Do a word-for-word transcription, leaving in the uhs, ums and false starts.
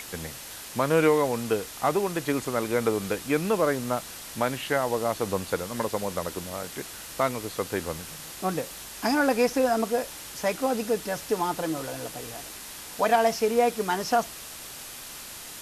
പിന്നെ മനോരോഗമുണ്ട്, അതുകൊണ്ട് ചികിത്സ നൽകേണ്ടതുണ്ട് എന്ന് പറയുന്ന മനുഷ്യാവകാശ ധ്വംസനം നമ്മുടെ സമൂഹത്തിൽ നടക്കുന്നതായിട്ട് താങ്കൾക്ക് ശ്രദ്ധയിൽ വന്നിട്ടുണ്ട്? ഉണ്ട്. അങ്ങനെയുള്ള കേസ് നമുക്ക് സൈക്കോളജിക്കൽ ടെസ്റ്റ് മാത്രമേ ഉള്ളൂ അതിനുള്ള പരിഹാരം. ഒരാളെ ശരിയാക്കി മനഃശാസ്ത്ര